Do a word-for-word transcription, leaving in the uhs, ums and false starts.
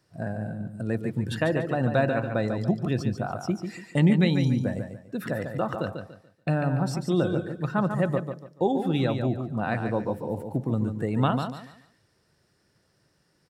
Uh, en levert ik een bescheiden kleine bijdrage bij jouw boekpresentatie. En nu ben je hier bij De Vrije Gedachte. Uh, hartstikke leuk. We gaan het hebben over jouw boek, maar eigenlijk ook over overkoepelende thema's.